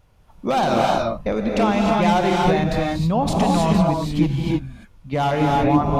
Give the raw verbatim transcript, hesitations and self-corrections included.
Well, every time Gary went nose to nose with Kid, Gary won